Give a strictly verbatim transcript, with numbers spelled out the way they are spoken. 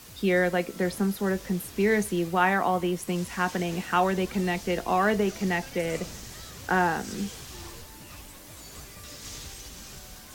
here, like there's some sort of conspiracy. Why are all these things happening? How are they connected? Are they connected? Um,